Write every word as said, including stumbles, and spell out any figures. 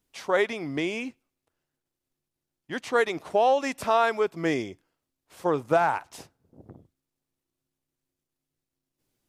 trading me, you're trading quality time with me for that.